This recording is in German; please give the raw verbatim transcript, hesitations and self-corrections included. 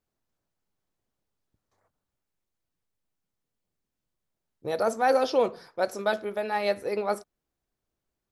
Ja, das weiß er schon. Weil zum Beispiel, wenn er jetzt irgendwas